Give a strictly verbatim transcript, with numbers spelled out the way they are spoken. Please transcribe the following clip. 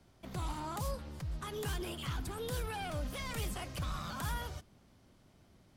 Ball? I'm running out on the road. There is a car.